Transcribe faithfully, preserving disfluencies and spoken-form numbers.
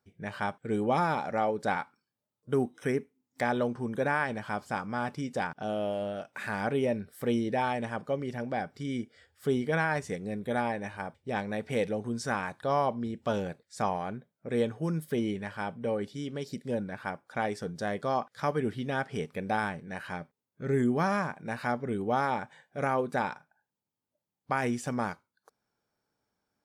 นะครับหรือว่าเราจะดูคลิปการลงทุนก็ได้นะครับสามารถที่จะเอ่อหาเรียนฟรีได้นะครับก็มีทั้งแบบที่ฟรีก็ได้เสียเงินก็ได้นะครับอย่างในเพจลงทุนศาสตร์ก็มีเปิดสอนเรียนหุ้นฟรีนะครับโดยที่ไม่คิดเงินนะครับใครสนใจก็เข้าไปดูที่หน้าเพจกันได้นะครับหรือว่านะครับหรือว่าเราจะไปสมัคร